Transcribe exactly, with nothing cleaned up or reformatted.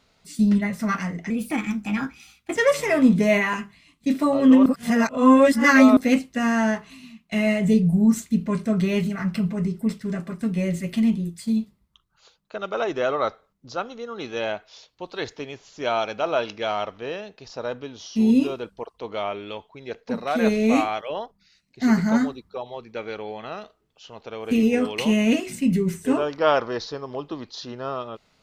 simile, insomma, al, al ristorante, no? Potrebbe essere un'idea, tipo un, oh, dai, festa eh, dei gusti portoghesi, ma anche un po' di cultura portoghese, che ne dici? Che è una bella idea. Allora, già mi viene un'idea. Potreste iniziare dall'Algarve, che sarebbe il sud Sì, del Portogallo, quindi ok, atterrare a Faro, che siete ah, comodi comodi da Verona, sono tre ore di sì, volo. ok, sì, E giusto, l'Algarve, essendo molto vicina